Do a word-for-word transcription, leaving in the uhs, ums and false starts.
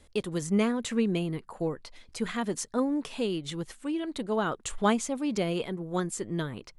It was now to remain at court, to have its own cage with freedom to go out twice every day and once at night.